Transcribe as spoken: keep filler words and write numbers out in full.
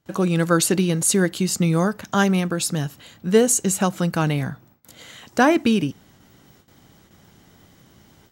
Medical University in Syracuse, New York. I'm Amber Smith. This is HealthLink on Air. Diabetes